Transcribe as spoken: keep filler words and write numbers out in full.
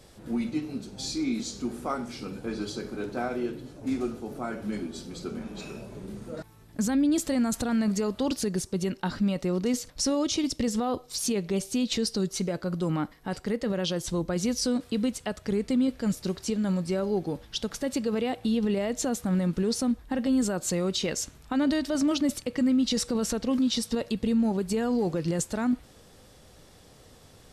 We didn't cease to function as a secretariat even for five minutes, Mister Minister. Замминистра иностранных дел Турции господин Ахмет Йылдыз в свою очередь призвал всех гостей чувствовать себя как дома, открыто выражать свою позицию и быть открытыми к конструктивному диалогу, что, кстати говоря, и является основным плюсом организации ОЧЕС. Она дает возможность экономического сотрудничества и прямого диалога для стран,